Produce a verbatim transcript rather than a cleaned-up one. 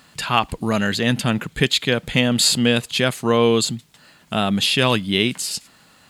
top runners: Anton Krupicka, Pam Smith, Jeff Rose, uh, Michelle Yates,